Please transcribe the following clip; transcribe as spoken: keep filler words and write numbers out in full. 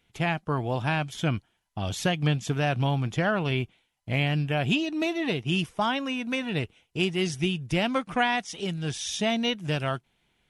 Tapper will have some uh, segments of that momentarily, and uh, he admitted it. He finally admitted it. It is the Democrats in the Senate that are